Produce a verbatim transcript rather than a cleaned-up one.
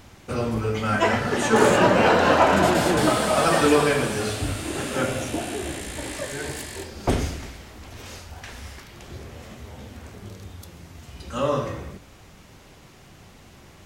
mulul maaja. Alam dulu images. Oh.